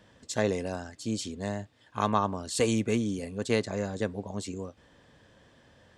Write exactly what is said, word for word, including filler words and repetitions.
犀利啦！之前呢，啱啱啊四比二贏個車仔啊，真係唔好講笑啊！